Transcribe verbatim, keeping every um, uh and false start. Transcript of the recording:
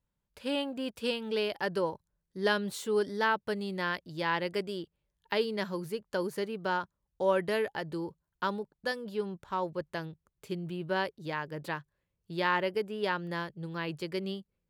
ꯊꯦꯡꯗꯤ ꯊꯦꯡꯂꯦ ꯑꯗꯣ ꯂꯝꯁꯨ ꯂꯥꯞꯄꯅꯤꯅ ꯌꯥꯔꯒꯗꯤ ꯑꯩꯅ ꯍꯧꯖꯤꯛ ꯇꯧꯖꯔꯤꯕ ꯑꯣꯔꯗꯔ ꯑꯗꯨ ꯑꯃꯨꯛꯇꯪ ꯌꯨꯝ ꯐꯥꯎꯕꯇꯪ ꯊꯤꯟꯕꯤꯕ ꯌꯥꯒꯗ꯭ꯔꯥ? ꯌꯥꯔꯒꯗꯤ ꯌꯥꯝꯅ ꯅꯨꯡꯉꯥꯏꯖꯒꯅꯤ꯫